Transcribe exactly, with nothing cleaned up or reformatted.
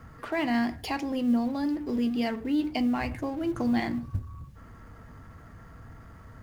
Crenna, Kathleen Nolan, Lydia Reed, and Michael Winkelman.